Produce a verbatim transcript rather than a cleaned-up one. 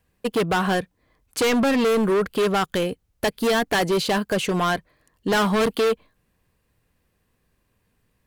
کے باہر Chamberlain road کے واقع تکیہ تاج شاہ کا شمار لاہور کے